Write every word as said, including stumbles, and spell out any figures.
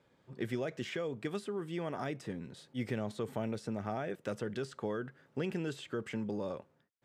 If you like the show, give us a review on iTunes. You can also find us in the Hive, that's our Discord, link in the description below.